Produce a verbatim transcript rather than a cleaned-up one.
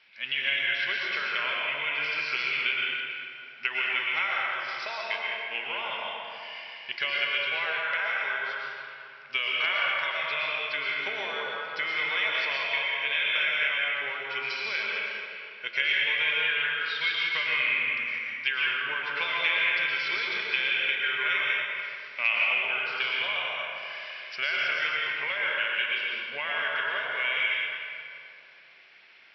and you had your switch turned off, you would just assume that there was no power to the socket. Well, wrong. Because if it's wired backwards, the power comes up through the cord, through the lamp socket, and then back down the cord to the switch. Okay, well then your switch from your where it's plugged into the switch is dead, but your lamp uh, holder is still on. So that's the reason for polarity. If it is wired the right way,